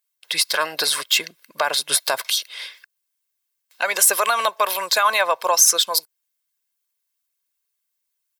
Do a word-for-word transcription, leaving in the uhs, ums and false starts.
и странно да звучи, бар за доставки. Ами да се върнем на първоначалния въпрос, всъщност.